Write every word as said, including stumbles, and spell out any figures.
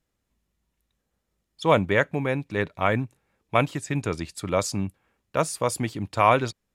So ein Bergmoment lädt ein, manches hinter sich zu lassen, das, was mich im Tal des